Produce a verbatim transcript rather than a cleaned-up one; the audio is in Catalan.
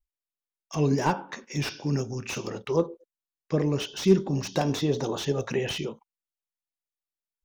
El llac és conegut sobretot per les circumstàncies de la seva creació.